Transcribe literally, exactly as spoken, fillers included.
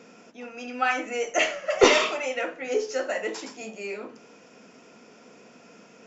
you minimize it and then put it in the fridge just like the tricky game